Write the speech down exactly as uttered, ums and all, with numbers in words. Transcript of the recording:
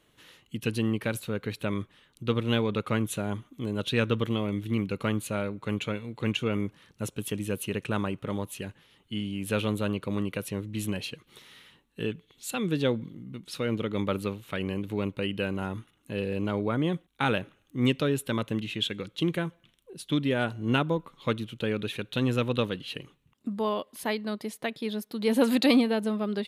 i to dziennikarstwo jakoś tam dobrnęło do końca, znaczy ja dobrnąłem w nim do końca, ukończy, ukończyłem na specjalizacji reklama i promocja i zarządzanie komunikacją w biznesie. Sam wydział swoją drogą bardzo fajny, W N P I D na, na U A M-ie, ale nie to jest tematem dzisiejszego odcinka. Studia na bok, chodzi tutaj o doświadczenie zawodowe dzisiaj. Bo side note jest taki, że studia zazwyczaj nie dadzą wam